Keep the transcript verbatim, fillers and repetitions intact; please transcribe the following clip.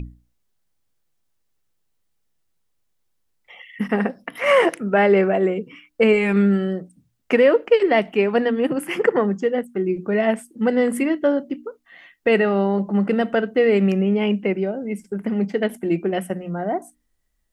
Vale, vale. Em, Creo que la que, bueno, me gustan como mucho las películas, bueno, en sí de todo tipo, pero como que una parte de mi niña interior disfruta mucho las películas animadas.